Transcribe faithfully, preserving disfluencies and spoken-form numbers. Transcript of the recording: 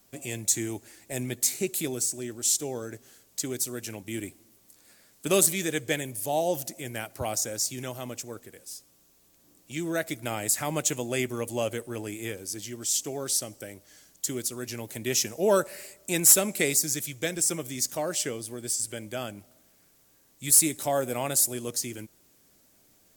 into and meticulously restored to its original beauty. For those of you that have been involved in that process, you know how much work it is. You recognize how much of a labor of love it really is as you restore something to its original condition. Or in some cases, if you've been to some of these car shows where this has been done, you see a car that honestly looks even